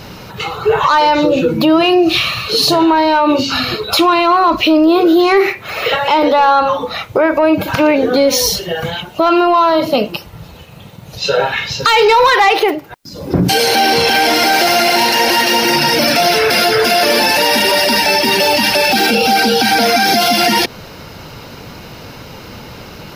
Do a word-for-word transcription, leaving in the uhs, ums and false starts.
I am doing so my um to my own opinion here, and um we're going to do this. Let me know what I think. I know what I can.